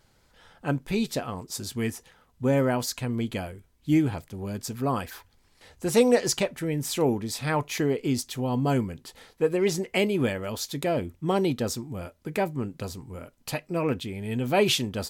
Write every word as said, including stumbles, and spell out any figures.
And Peter answers with, "Where else can we go? You have the words of life." The thing that has kept me enthralled is how true it is to our moment, that there isn't anywhere else to go. Money doesn't work, the government doesn't work, technology and innovation doesn't